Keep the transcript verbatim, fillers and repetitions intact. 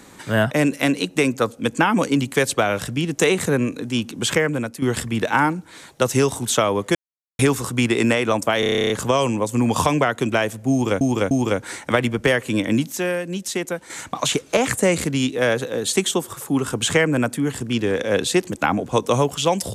Ja. En, en ik denk dat met name in die kwetsbare gebieden, tegen die beschermde natuurgebieden aan, dat heel goed zou kunnen. Heel veel gebieden in Nederland waar je gewoon, wat we noemen, gangbaar kunt blijven boeren, boeren, boeren en waar die beperkingen er niet, uh, niet zitten. Maar als je echt tegen die uh, stikstofgevoelige beschermde natuurgebieden uh, zit, met name op de Hoge Zandgrond,